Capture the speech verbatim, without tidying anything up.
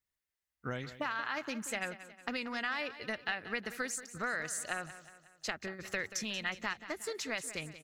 right? Yeah, I think so. I mean, when I uh, read the first verse of chapter thirteen, I thought, that's interesting.